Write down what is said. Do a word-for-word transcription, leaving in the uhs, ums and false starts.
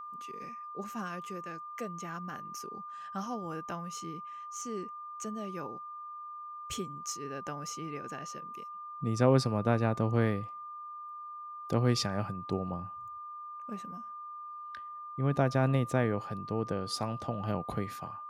觉，我反而觉得更加满足。然后我的东西是真的有品质的东西留在身边。你知道为什么大家都会都会想要很多吗？为什么？因为大家内在有很多的伤痛还有匮乏。